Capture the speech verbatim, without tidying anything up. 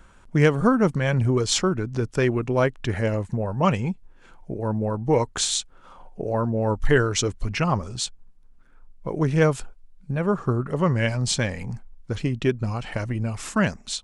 We have heard of men who asserted that they would like to have more money, or more books, or more pairs of pajamas, but we have never heard of a man saying that he did not have enough friends.